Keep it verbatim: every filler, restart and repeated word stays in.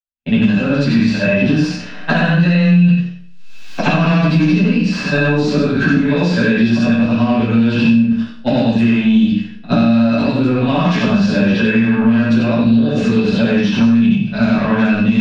in the first two stages, and then how do you release? And also the Kubriel stages have the harder version of the uh, of the Marchline stage. They were around a lot more for the stage twenty uh, around the